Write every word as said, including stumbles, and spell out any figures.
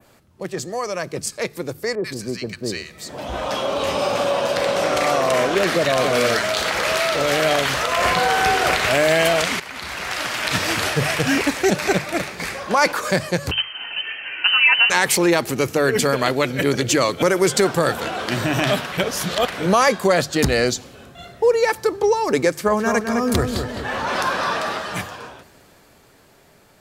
which is more than I could say for the fetuses he conceives. Oh, you'll get over it. Well, well. My question... Actually up for the third term, I wouldn't do the joke, but it was too perfect. My question is, who do you have to blow to get thrown, thrown out of Congress? Out of Congress?